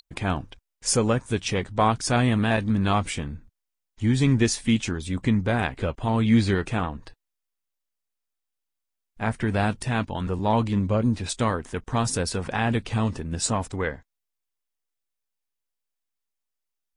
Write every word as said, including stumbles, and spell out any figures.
account, select the checkbox I am admin option. Using this features you can back up all user account. After that, tap on the login button to start the process of add account in the software.